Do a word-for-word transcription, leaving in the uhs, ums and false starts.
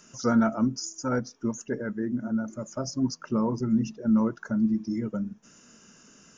seiner Amtszeit durfte er wegen einer Verfassungsklausel nicht erneut kandidieren.